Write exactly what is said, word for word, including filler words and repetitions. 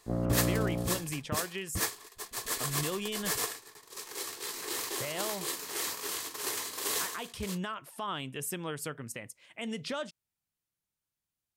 Very flimsy charges. A million. Bail. I, I cannot find a similar circumstance. And the judge